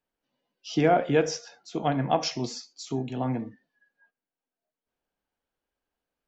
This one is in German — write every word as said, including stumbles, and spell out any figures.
Hier jetzt zu einem Abschluss zu gelangen.